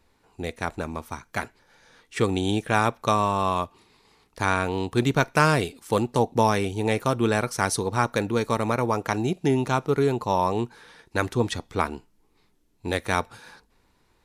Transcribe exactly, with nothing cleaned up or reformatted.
นะครับนำมาฝากกันช่วงนี้ครับก็ทางพื้นที่ภาคใต้ฝนตกบ่อยยังไงก็ดูแลรักษาสุขภาพกันด้วยก็ระมัดระวังกันนิดนึงครับเรื่องของน้ำท่วมฉับพลันนะครับ